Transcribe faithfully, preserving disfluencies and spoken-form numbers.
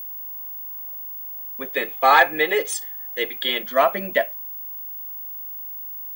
Within five minutes, they began dropping dead.